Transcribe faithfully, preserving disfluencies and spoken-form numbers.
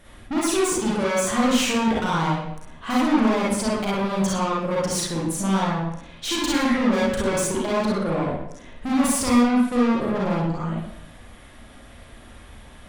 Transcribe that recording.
Mistress Eagles had a shrewd eye. Having glanced at Emily and Tom with a discreet smile, she turned her lip towards the elder girl, who was staring full in the lamplight.